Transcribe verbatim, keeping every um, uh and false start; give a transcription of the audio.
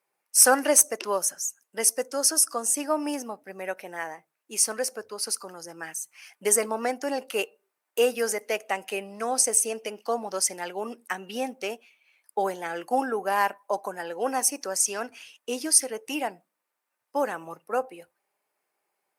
Son respetuosos, respetuosos consigo mismo primero que nada, y son respetuosos con los demás. Desde el momento en el que ellos detectan que no se sienten cómodos en algún ambiente o en algún lugar o con alguna situación, ellos se retiran por amor propio.